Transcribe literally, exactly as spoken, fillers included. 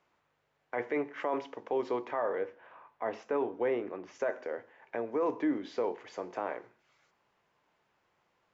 I think Trump's proposed tariffs are still weighing on the sector and will do so for some time.